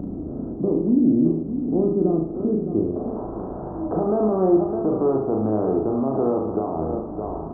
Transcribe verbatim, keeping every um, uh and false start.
But we, Orthodox Christians, commemorate the birth of Mary, the Mother of God.